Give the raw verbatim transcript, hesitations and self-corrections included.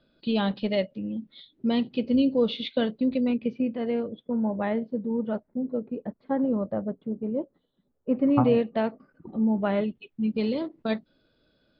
की आंखें रहती हैं। मैं कितनी कोशिश करती हूँ कि मैं किसी तरह उसको मोबाइल से दूर रखूं, क्योंकि अच्छा नहीं होता बच्चों के लिए इतनी हाँ, देर तक मोबाइल देखने के लिए। बट